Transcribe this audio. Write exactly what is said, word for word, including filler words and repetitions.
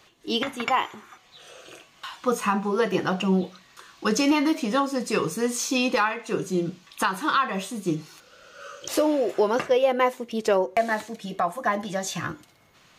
一个鸡蛋，不馋不饿点到中午。我今天的体重是九十七点九斤，长秤二点四斤。中午我们喝燕麦麸皮粥，燕麦麸皮饱腹感比较强。